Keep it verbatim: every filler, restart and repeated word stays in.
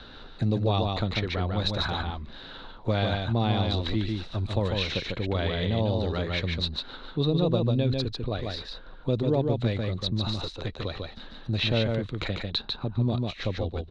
in the wild country round Westerham, where miles of heath and forest stretched away in all directions, was another noted place where the robber vagrants mustered thickly, and the Sheriff of Kent had much trouble with